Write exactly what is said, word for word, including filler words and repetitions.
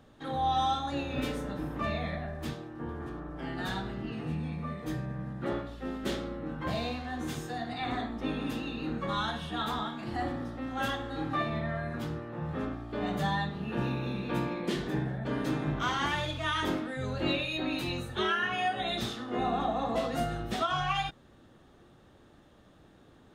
Wally's affair, and I'm here. Amos and Andy, Mahjong and platinum hair, and I'm here. I got through Amy's Irish Rose.